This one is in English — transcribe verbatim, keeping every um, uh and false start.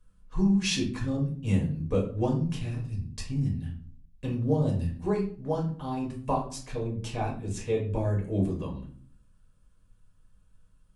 Who should come in but one cat and tin, and one great one-eyed fox-colored cat as head barred over them?